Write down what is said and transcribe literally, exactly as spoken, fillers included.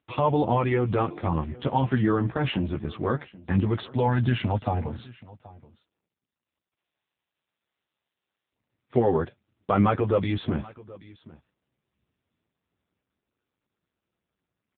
Pavel Audio dot com to offer your impressions of this work and to explore additional titles. Forward by Michael W. Smith.